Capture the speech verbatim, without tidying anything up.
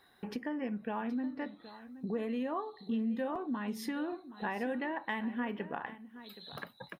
Political employment at Gwalior, Indore, Mysore, Baroda and Hyderabad.